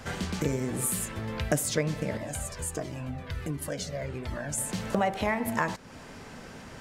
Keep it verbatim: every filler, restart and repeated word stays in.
is a string theorist studying inflationary universe. My parents actually